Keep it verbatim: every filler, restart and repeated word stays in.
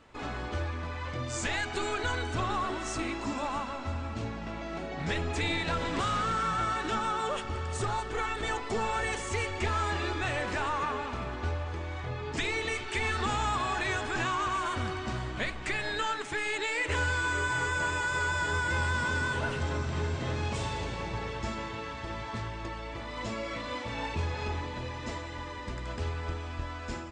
Se tu non fossi qua, metti la mano sopra il mio cuore, si calmerà. Dili che amore avrà e che non finirà.